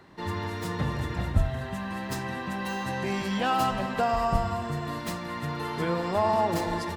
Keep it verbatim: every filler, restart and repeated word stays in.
Be young and dumb, we'll always